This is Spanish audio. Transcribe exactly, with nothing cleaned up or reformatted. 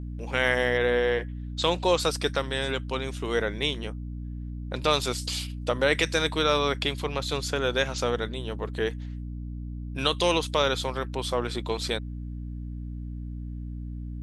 mujeres, son cosas que también le pueden influir al niño. Entonces, también hay que tener cuidado de qué información se le deja saber al niño, porque no todos los padres son responsables y conscientes.